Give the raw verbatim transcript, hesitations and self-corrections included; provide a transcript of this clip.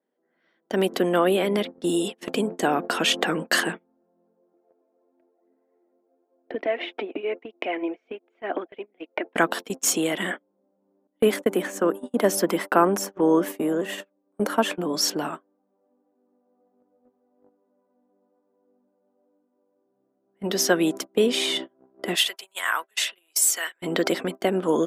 damit du neue Energie für deinen Tag kannst tanken. Du darfst die Übung gerne im Sitzen oder im Liegen praktizieren. Richte dich so ein, dass du dich ganz wohl fühlst und kannst loslassen. Wenn du so weit bist, darfst du deine Augen schliessen, wenn du dich mit dem wohl